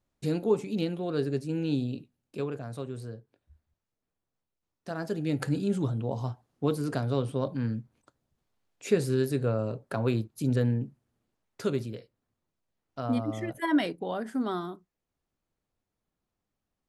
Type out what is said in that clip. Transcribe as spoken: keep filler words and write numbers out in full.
前过去一年多的这个经历给我的感受就是，当然这里面肯定因素很多哈，我只是感受说，嗯，确实这个岗位竞争特别激烈。您是呃，在美国是吗？